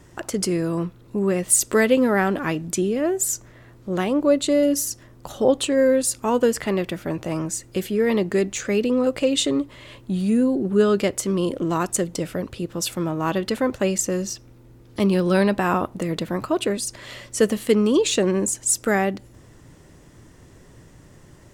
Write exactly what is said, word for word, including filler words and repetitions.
to do with spreading around ideas, languages, cultures, all those kind of different things. If you're in a good trading location, you will get to meet lots of different peoples from a lot of different places, and you'll learn about their different cultures. So the Phoenicians spread